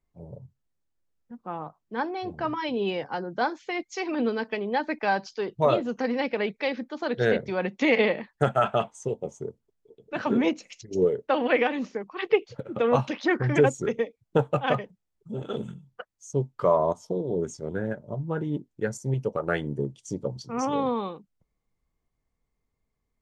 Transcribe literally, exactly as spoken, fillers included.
なんか、何年か前に、あの、男性チームの中になぜか、ちょっと人数足りないから一回フットサル来てって言われて、そうなんですよ。なんかめちゃくちゃ来た覚えがあるんですよ。これできると思った記憶があって。はい。そっか、そうですよね。あんまり休みとかないんできついかもしれないですね。うん。